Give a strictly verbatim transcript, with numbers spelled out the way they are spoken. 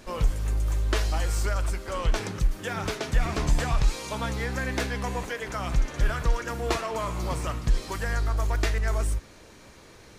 I swear to God. Yeah, yeah, yeah. Mama nyenda ni tete como Federica. Era no nya muwala wangu wasa. Koja yanga mabakini ya basi.